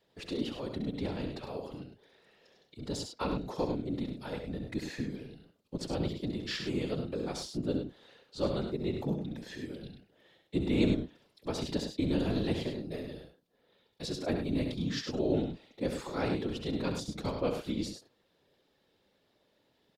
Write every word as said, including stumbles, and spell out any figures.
möchte ich heute mit dir eintauchen in das Ankommen in den eigenen Gefühlen. Und zwar nicht in den schweren, belastenden, sondern in den guten Gefühlen. In dem, was ich das innere Lächeln nenne. Es ist ein Energiestrom, der frei durch den ganzen Körper fließt.